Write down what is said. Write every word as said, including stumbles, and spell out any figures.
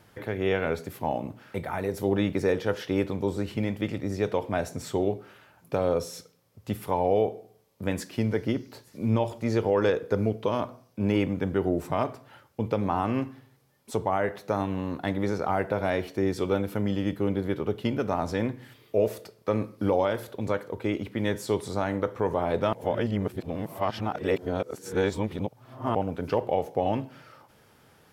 Karriere als die Frauen. Egal jetzt, wo die Gesellschaft steht und wo sie sich hinentwickelt, ist es ja doch meistens so, dass die Frau, wenn es Kinder gibt, noch diese Rolle der Mutter neben dem Beruf hat und der Mann, sobald dann ein gewisses Alter erreicht ist oder eine Familie gegründet wird oder Kinder da sind, oft dann läuft und sagt, okay, ich bin jetzt sozusagen der Provider, und den Job aufbauen.